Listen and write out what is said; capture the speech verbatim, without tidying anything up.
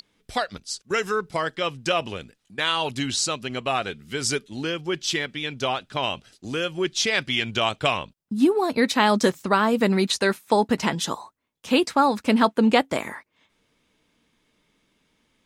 Apartments, River Park of Dublin. Now do something about it. Visit live with champion dot com. live with champion dot com. You want your child to thrive and reach their full potential. K twelve can help them get there.